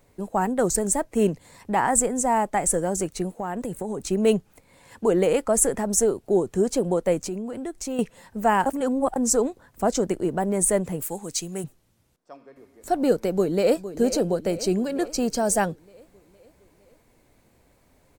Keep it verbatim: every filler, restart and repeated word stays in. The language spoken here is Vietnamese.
chứng khoán đầu xuân Giáp Thìn đã diễn ra tại Sở Giao dịch Chứng khoán Thành phố Hồ Chí Minh. Buổi lễ có sự tham dự của Thứ trưởng Bộ Tài chính Nguyễn Đức Chi và ông Ngô Ân Dũng, Phó Chủ tịch Ủy ban Nhân dân Thành phố Hồ Chí Minh. Phát biểu tại buổi lễ, Thứ trưởng Bộ Tài chính Nguyễn Đức Chi cho rằng